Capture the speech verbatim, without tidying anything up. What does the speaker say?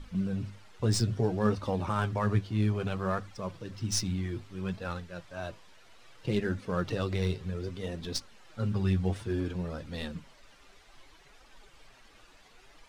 and then a place in Fort Worth called Heim Barbecue. Whenever Arkansas played T C U, we went down and got that catered for our tailgate, and it was, again, just unbelievable food, and we're like, man,